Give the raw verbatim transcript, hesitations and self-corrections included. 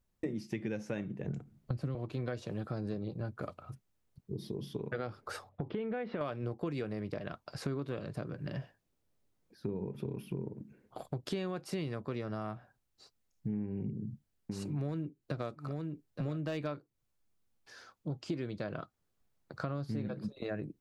にしてくださいみたいな。それ保険会社よね、完全に。なんか、そうそうそう。だから保険会社は残るよねみたいな、そういうことだよね、多分ね。そうそうそう。保険は常に残るよな。うん。うん、もんだからもん問題が起きるみたいな可能性が常にある